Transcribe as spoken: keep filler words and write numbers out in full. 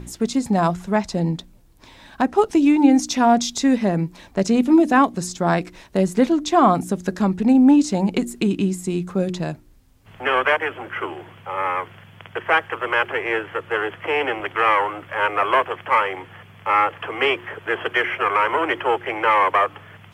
which is now threatened. I put the union's charge to him that even without the strike, there's little chance of the company meeting its E E C quota. No, that isn't true. Uh, the fact of the matter is that there is pain in the ground and a lot of time uh, to make this additional. I'm only talking now about